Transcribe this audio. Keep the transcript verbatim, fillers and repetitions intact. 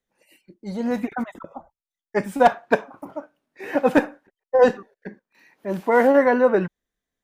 Y yo les dije a mis papás, exacto. O sea, el, el peor regalo del